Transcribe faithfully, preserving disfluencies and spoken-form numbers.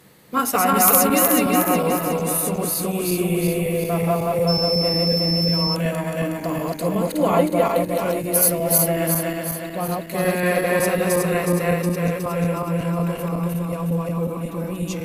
Ma sai, mi sta giusto così, ma tu hai qualche tradizione, qualche cosa da essere,